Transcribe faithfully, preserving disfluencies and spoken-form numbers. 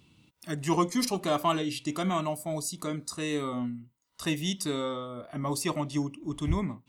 Avec du recul, je trouve qu'à la fin, là, j'étais quand même un enfant aussi, quand même très, euh, très vite. Euh, elle m'a aussi rendu aut- autonome.